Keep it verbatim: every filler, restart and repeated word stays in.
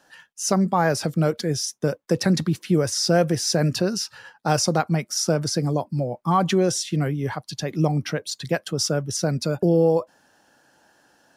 Some buyers have noticed that there tend to be fewer service centers, uh, so that makes servicing a lot more arduous. You know, you have to take long trips to get to a service center, or